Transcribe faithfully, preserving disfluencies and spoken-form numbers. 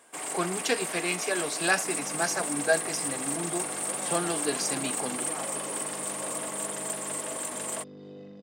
Con mucha diferencia, los láseres más abundantes en el mundo son los del semiconductor.